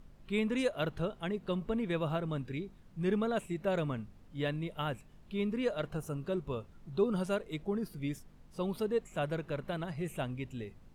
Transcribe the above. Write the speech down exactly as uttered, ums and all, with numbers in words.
केंद्रीय अर्थ आणि कंपनी व्यवहार मंत्री निर्मला सीतारमण यांनी आज केंद्रीय अर्थसंकल्प दोन हजार एकोणीस वीस संसदेत सादर करताना हे सांगितले.